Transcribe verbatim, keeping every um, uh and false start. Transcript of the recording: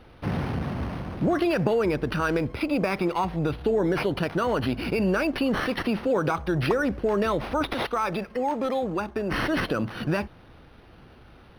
Working at Boeing at the time and piggybacking off of the Thor missile technology, in nineteen sixty-four, Doctor Jerry Pournelle first described an orbital weapon system that